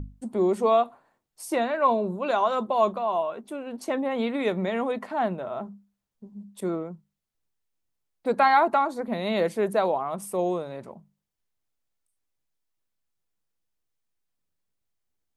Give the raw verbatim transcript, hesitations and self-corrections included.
就比如说写那种无聊的报告，就是千篇一律，也没人会看的。就对，大家当时肯定也是在网上搜的那种。